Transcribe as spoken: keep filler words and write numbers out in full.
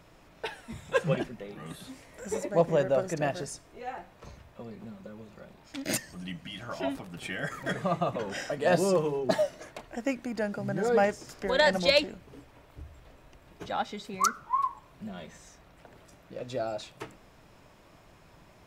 twenty for days. Well played, though. Good matches. Yeah. Oh, wait, no, that was right. Well, did he beat her off of the chair? Whoa, I guess. Whoa. I think B. Dunkelman nice. is my spirit what up, animal, Jake? too. Josh is here. Nice. Yeah, Josh.